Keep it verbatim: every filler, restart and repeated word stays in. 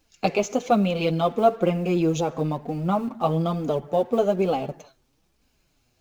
Aquesta família noble prengué i usà com a cognom el nom del poble de Vilert.